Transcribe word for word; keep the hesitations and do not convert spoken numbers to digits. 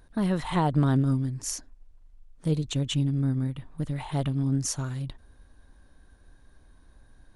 "I have had my moments," Lady Georgina murmured, with her head on one side.